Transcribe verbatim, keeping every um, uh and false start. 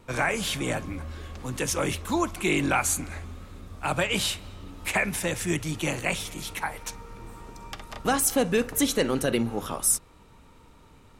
reich werden und es euch gut gehen lassen. Aber ich kämpfe für die Gerechtigkeit. Was verbirgt sich denn unter dem Hochhaus?